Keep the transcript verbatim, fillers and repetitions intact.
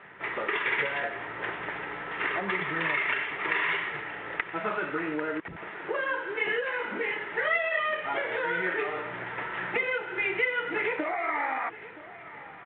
I'm just bringing up I thought that bring whatever. Love me, love me, love me.